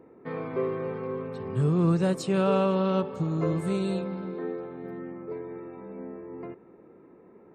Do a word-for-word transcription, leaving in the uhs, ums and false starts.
to know that you're approving